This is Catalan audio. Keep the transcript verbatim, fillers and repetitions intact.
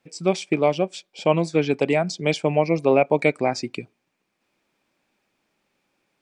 Aquests dos filòsofs són els vegetarians més famosos de l'època clàssica.